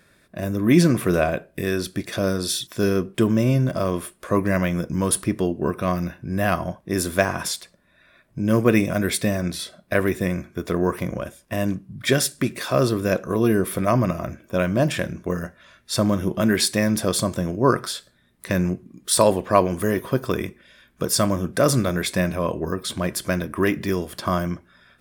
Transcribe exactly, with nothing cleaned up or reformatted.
And the reason for that is because the domain of programming that most people work on now is vast. Nobody understands everything that they're working with. And just because of that earlier phenomenon that I mentioned, where someone who understands how something works can solve a problem very quickly, but someone who doesn't understand how it works might spend a great deal of time